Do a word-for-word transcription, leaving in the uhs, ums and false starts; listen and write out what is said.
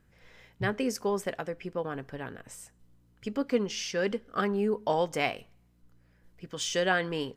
Not these goals that other people want to put on us. People can should on you all day. People should on me